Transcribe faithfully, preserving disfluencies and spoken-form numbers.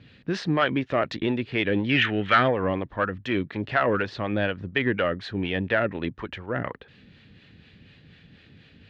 This might be thought to indicate unusual valor on the part of Duke and cowardice on that of the bigger dogs whom he undoubtedly put to rout.